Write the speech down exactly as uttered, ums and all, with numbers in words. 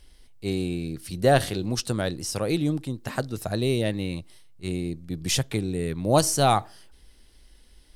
في داخل المجتمع الإسرائيلي يمكن التحدث عليه يعني بشكل موسع.